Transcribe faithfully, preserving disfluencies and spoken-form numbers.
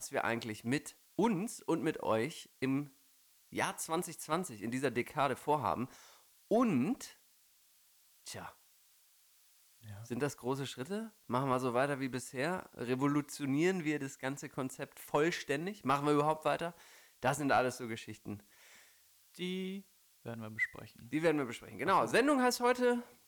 wir eigentlich mit uns und mit euch im Jahr zwanzig zwanzig, in dieser Dekade vorhaben. Und, tja, ja. sind das große Schritte? Machen wir so weiter wie bisher? Revolutionieren wir das ganze Konzept vollständig? Machen wir überhaupt weiter? Das sind alles so Geschichten. Die werden wir besprechen. Die werden wir besprechen, genau. Sendung heißt heute